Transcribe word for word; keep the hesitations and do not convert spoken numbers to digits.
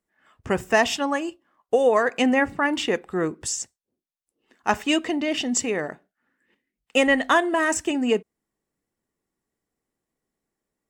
professionally, or in their friendship groups. A few conditions here. In an unmasking the